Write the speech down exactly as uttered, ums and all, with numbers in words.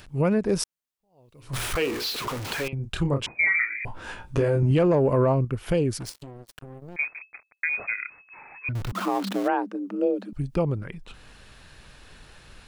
When it is the fault of a face to contain too much yellow, then yellow around the face is used to remove and to cast a red and blur to predominate.